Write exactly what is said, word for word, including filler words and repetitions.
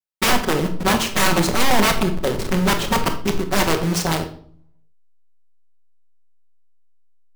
Luckily, Lunch found his own happy place in which he could ever inside.